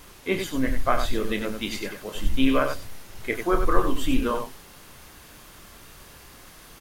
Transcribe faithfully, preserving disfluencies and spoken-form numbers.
es un espacio de noticias positivas que fue producido